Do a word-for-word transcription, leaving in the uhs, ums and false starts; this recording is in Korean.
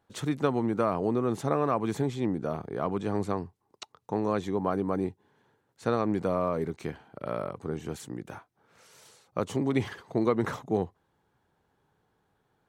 철이 지나 봅니다. 오늘은 사랑하는 아버지 생신입니다. 예, 아버지 항상 건강하시고 많이 많이 사랑합니다. 이렇게 아, 보내주셨습니다. 아, 충분히 공감이 가고